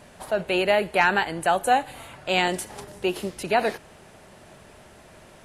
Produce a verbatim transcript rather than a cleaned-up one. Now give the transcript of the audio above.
alpha, beta, gamma, and delta, and they can together